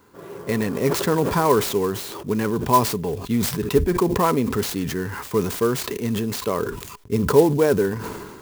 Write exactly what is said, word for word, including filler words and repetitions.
and an external power source whenever possible. Use the typical priming procedure for the first engine start. In cold weather,